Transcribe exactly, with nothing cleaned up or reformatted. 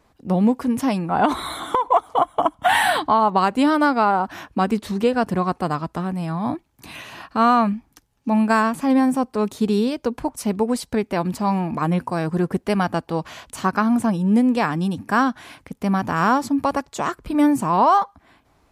너무 큰 차이인가요? 아, 마디 하나가, 마디 두 개가 들어갔다 나갔다 하네요. 아, 뭔가 살면서 또 길이 또 폭 재보고 싶을 때 엄청 많을 거예요. 그리고 그때마다 또 자가 항상 있는 게 아니니까 그때마다 손바닥 쫙 피면서